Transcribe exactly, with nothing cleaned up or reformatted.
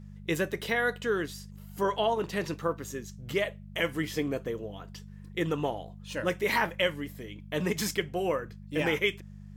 is that the characters, for all intents and purposes, get everything that they want in the mall. Sure. Like, they have everything, and they just get bored, yeah. and they hate the-